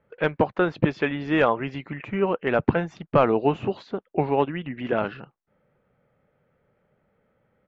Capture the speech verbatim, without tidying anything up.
important spécialisé en riziculture est la principale ressource aujourd'hui du village.